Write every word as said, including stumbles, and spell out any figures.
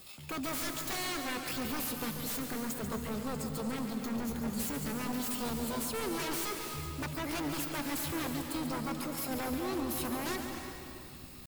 Que de secteurs privés super puissants commencent à se déployer et qui témoignent d'une tendance grandissante à l'industrialisation. Il y a enfin des programmes d'exploration habitée de retour sur la Lune ou sur Mars.